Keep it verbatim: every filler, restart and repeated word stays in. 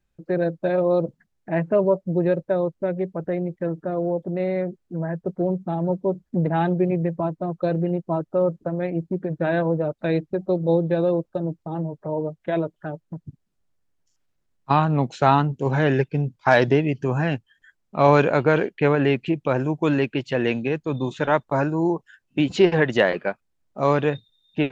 करते रहता है, और ऐसा वक्त गुजरता है उसका कि पता ही नहीं चलता। वो अपने महत्वपूर्ण कामों को ध्यान भी नहीं दे पाता और कर भी नहीं पाता, और समय इसी पे जाया हो जाता है। इससे तो बहुत ज्यादा उसका नुकसान होता होगा, क्या लगता है आपको? हाँ, नुकसान तो है लेकिन फायदे भी तो हैं। और अगर केवल एक ही पहलू को लेके चलेंगे तो दूसरा पहलू पीछे हट जाएगा। और